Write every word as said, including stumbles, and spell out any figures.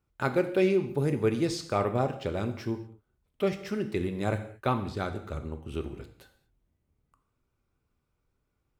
اگر تۄہہِ وُہُر ؤرۍیَس کارٕبار چلان چھُ، تۄہہِ چھُنہٕ تیٚلہِ نیرخ کم زیادٕ کرنُک ضروٗرت۔